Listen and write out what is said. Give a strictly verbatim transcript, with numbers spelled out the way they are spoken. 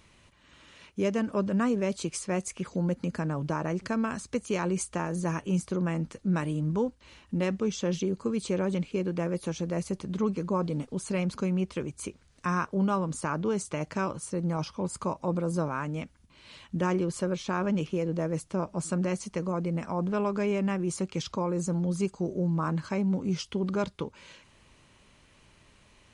Jedan od najvećih svetskih umetnika na udaraljkama, specijalista za instrument marimbu, Nebojša Živković je rođen hiljadu devetsto šezdeset druge. godine u Sremskoj Mitrovici, a u Novom Sadu je stekao srednjoškolsko obrazovanje. Dalje usavršavanje hiljadu devetsto osamdesete. godine odvelo ga je na visoke škole za muziku u Mannheimu i Stuttgartu,